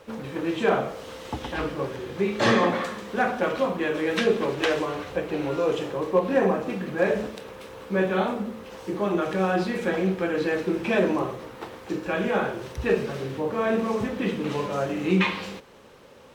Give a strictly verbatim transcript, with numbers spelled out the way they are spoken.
Ġifieri ġa hemm problemi. L-aktar problema hija il-problema etimoloġika u l-problema tikber meta ikollna każi fejn pereżempju l-kelma It-Taljan tibda bil-vokali ma tibdix bil-vokali.